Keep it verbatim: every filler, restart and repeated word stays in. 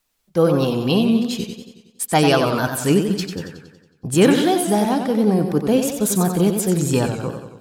Тоня Мельничи стояла на цыпочках, держась за раковину и пытаясь посмотреться в зеркало.